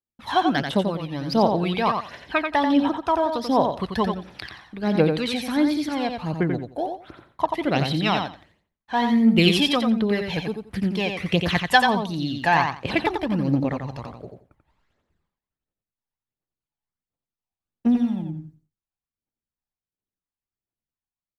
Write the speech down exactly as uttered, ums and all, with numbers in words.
확 낮춰버리면서 오히려 혈당이 확 떨어져서 보통 우리가 한 열두 시에서 한 시 사이에 밥을 먹고 커피를 마시면 한 네 시 정도에 배고픈 게 그게 가짜먹기가 혈당 때문에 오는 거라고 하더라고. 음.